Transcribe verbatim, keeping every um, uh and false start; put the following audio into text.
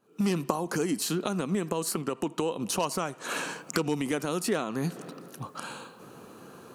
面包可以吃，啊，那面包剩的不多，哇塞，都无物件通食呢。